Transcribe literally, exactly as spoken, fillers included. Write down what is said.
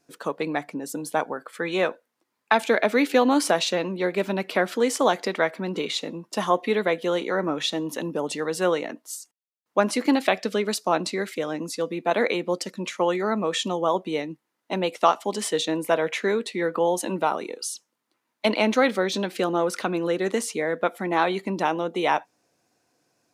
coping mechanisms that work for you. After every FeelMo session, you're given a carefully selected recommendation to help you to regulate your emotions and build your resilience. Once you can effectively respond to your feelings, you'll be better able to control your emotional well-being and make thoughtful decisions that are true to your goals and values. An Android version of FeelMo is coming later this year, but for now you can download the app